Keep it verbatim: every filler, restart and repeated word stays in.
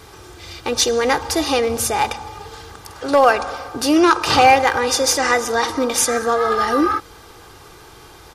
And she went up to him and said, Lord, do you not care that my sister has left me to serve all alone?